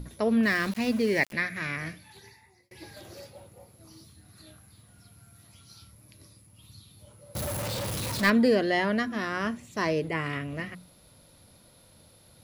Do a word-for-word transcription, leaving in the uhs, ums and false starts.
ต้มน้ำให้เดือดนะคะน้ำเดือดแล้วนะคะใส่ด่างนะคะ